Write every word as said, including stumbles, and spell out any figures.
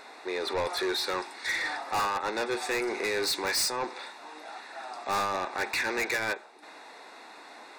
me as well too. So uh, another thing is my sump. Uh, I kind of got